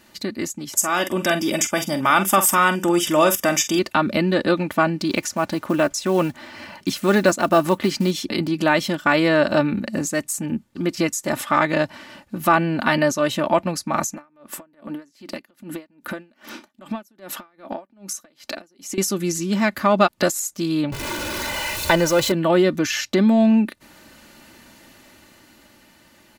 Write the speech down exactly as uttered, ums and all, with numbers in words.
ist, nicht zahlt und dann die entsprechenden Mahnverfahren durchläuft, dann steht am Ende irgendwann die Exmatrikulation. Ich würde das aber wirklich nicht in die gleiche Reihe ähm, setzen mit jetzt der Frage, wann eine solche Ordnungsmaßnahme von der Universität ergriffen werden können. Nochmal zu der Frage Ordnungsrecht. Also ich sehe es so wie Sie, Herr Kauber, dass die eine solche neue Bestimmung